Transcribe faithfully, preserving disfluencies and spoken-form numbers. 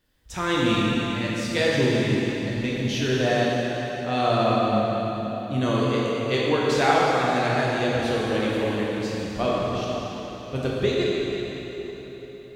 timing and scheduling and making sure that, um, you know, it, it works out and that I have the episode ready for when it's published. But the biggest